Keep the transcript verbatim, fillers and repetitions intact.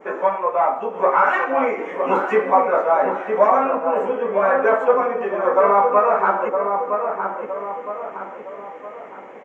কন্যাদান যোগ্য আলেমুনি মসজিদ মাদ্রাসায় পড়ানোর কোনো সুযোগ নাই, ব্যবসা বাণিজ্যের জন্য, কারণ আপনারা হাত কারণ আপনারা হাত কারণ আপনারা হাত